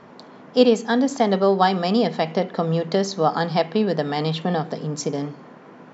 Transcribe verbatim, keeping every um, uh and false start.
IT is understandable why many affected commuters were unhappy with the management of the incident